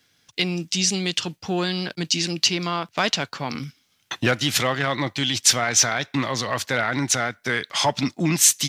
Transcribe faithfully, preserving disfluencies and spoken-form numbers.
in diesen Metropolen mit diesem Thema weiterkommen? Ja, die Frage hat natürlich zwei Seiten. Also auf der einen Seite haben uns die